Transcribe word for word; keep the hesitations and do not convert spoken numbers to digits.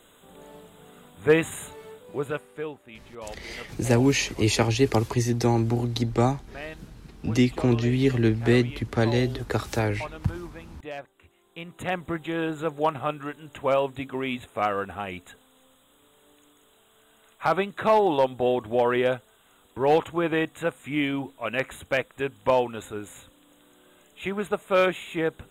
Zaouch est chargé par le président Bourguiba d'éconduire le bey du palais de Carthage. In temperatures of one hundred twelve degrees Fahrenheit. Having coal on board Warrior brought with it a few unexpected bonuses. She was the first ship